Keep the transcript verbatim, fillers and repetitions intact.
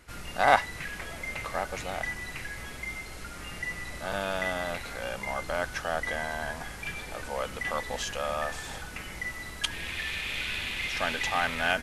Ah! What the crap was that? Uh, okay, more backtracking. Avoid the purple stuff. Just trying to time that.